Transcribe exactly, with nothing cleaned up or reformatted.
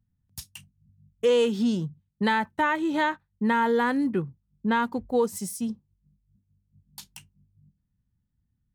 Ehi na-ata ahịhịa n'ala ndụ n'akụkụ osisi.